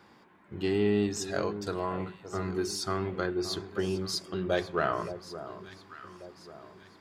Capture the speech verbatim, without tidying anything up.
Gaze helped along on this song by The Supremes on background.